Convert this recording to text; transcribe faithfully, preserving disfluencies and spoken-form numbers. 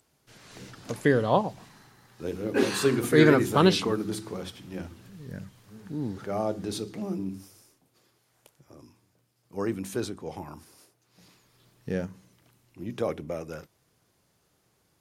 No fear at all. They don't seem to fear even anything, according to this question. Yeah. Yeah. Ooh. God, discipline, um, or even physical harm. Yeah. You talked about that